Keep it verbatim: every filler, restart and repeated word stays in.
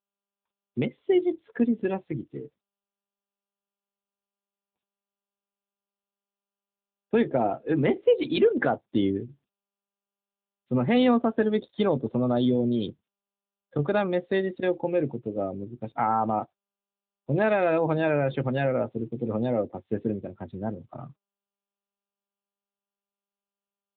メッセージ作りづらすぎて。というか、メッセージいるんかっていう。その変容させるべき機能とその内容に、特段メッセージ性を込めることが難しい。ああ、まあ、ほにゃららをほにゃららし、ほにゃららすることでほにゃららを達成するみたいな感じになるのかな。